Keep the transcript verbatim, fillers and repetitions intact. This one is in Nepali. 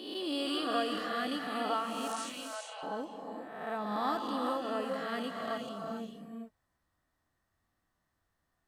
वैधानिक विवाहित हो र म तिम्रो वैधानिक पति हुँ।